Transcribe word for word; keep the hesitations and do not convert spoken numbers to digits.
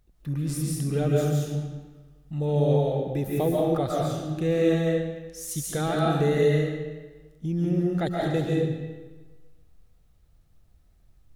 turisi durasu mo befau kasu ke sikande inu kacilehu.